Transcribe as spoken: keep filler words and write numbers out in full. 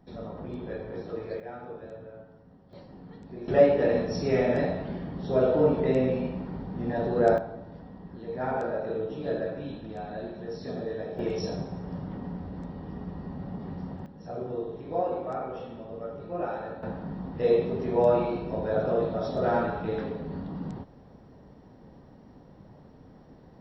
Sono qui per questo ricaricato per riflettere insieme su alcuni temi di natura legata alla teologia, alla Bibbia, alla riflessione della Chiesa. Saluto tutti voi, parroci in modo particolare, e tutti voi operatori pastorali che